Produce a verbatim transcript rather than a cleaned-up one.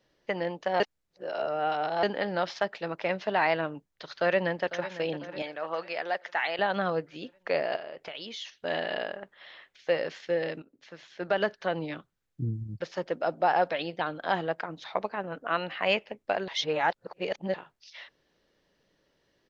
ان انت آه، تنقل نفسك لمكان في العالم، تختار ان انت تروح فين. يعني لو هو جه قالك تعالى انا هوديك آه، تعيش في في في في, في بلد تانية، مم. بس هتبقى بقى بعيد عن اهلك، عن صحابك، عن عن حياتك بقى الشائعات.